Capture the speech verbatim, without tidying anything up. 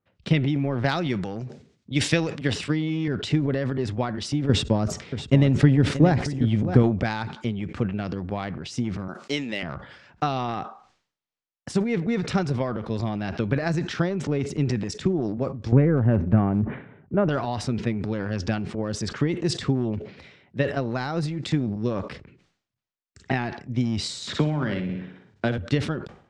can be more valuable. You fill up your three or two, whatever it is, wide receiver spots. And then for your flex, for your you flex. go back and you put another wide receiver in there. Uh, so we have we have tons of articles on that, though. But as it translates into this tool, what Blair has done, another awesome thing Blair has done for us is create this tool that allows you to look at the scoring of different